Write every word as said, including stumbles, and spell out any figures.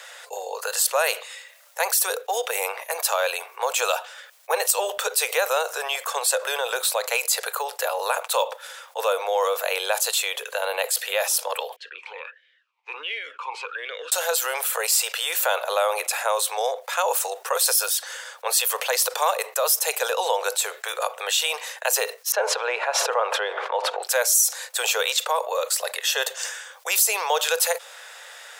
or the display, thanks to it all being entirely modular. When it's all put together, the new Concept Luna looks like a typical Dell laptop, although more of a Latitude than an X P S model, to be clear. The new Concept Luna also has room for a C P U fan, allowing it to house more powerful processors. Once you've replaced a part, it does take a little longer to boot up the machine, as it sensibly has to run through multiple tests to ensure each part works like it should. We've seen modular tech